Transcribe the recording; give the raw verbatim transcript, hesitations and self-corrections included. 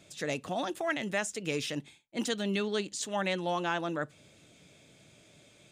yesterday calling for an investigation into the newly sworn-in Long Island Rep-